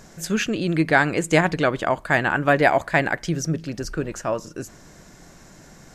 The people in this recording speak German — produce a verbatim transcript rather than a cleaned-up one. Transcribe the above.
zwischen ihnen gegangen ist, der hatte, glaube ich, auch keine an, weil der auch kein aktives Mitglied des Königshauses ist.